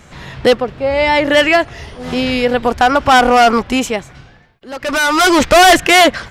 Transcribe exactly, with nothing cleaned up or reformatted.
de por qué hay riesgas y reportando para robar noticias. Lo que más me gustó es que